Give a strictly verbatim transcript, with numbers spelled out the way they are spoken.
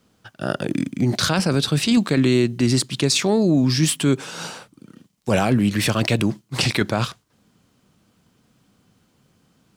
un, une trace à votre fille ou qu'elle ait des explications ou juste euh, voilà, lui, lui faire un cadeau quelque part?